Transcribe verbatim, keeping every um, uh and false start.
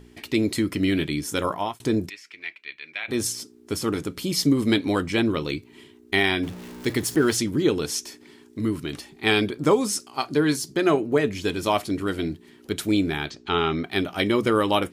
connecting two communities that are often disconnected. And that is the sort of the peace movement more generally, and the conspiracy realist movement. And those, uh, there has been a wedge that is often driven between that. Um, and I know there are a lot of